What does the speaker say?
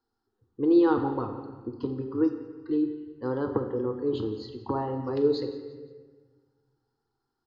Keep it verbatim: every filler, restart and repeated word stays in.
Many are mobile and can be quickly delivered to locations requiring biosecurity